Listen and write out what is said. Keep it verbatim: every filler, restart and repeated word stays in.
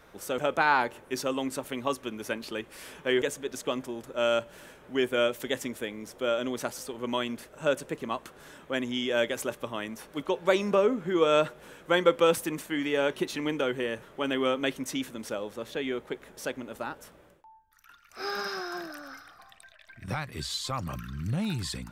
So her bag is her long-suffering husband, essentially, who gets a bit disgruntled uh, with uh, forgetting things, but and always has to sort of remind her to pick him up when he uh, gets left behind. We've got Rainbow, who uh, Rainbow burst in through the uh, kitchen window here when they were making tea for themselves. I'll show you a quick segment of that. That is some amazing